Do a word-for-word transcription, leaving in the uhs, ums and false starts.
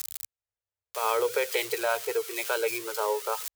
पहाड़ों पे टेंट लगा के रुकने का अलग ही मजा होगा।